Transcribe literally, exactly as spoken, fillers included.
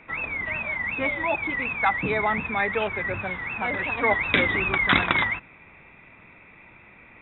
There's more kiddie stuff here once my daughter doesn't have okay. a stroke, so she will come and